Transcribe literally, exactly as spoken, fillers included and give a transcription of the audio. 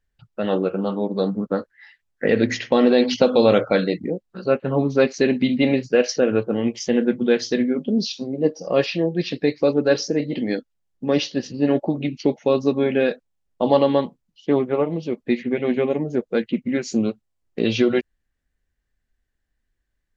kanallarından oradan buradan ya da kütüphaneden kitap alarak hallediyor. Zaten havuz dersleri bildiğimiz dersler, zaten on iki senedir bu dersleri gördüğümüz için millet aşina olduğu için pek fazla derslere girmiyor. Ama işte sizin okul gibi çok fazla böyle aman aman şey hocalarımız yok, tecrübeli hocalarımız yok. Belki biliyorsunuz. E, jeoloji